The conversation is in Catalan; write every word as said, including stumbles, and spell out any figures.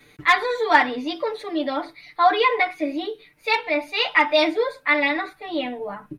Els usuaris i consumidors haurien d'exigir sempre ser atesos en la nostra llengua.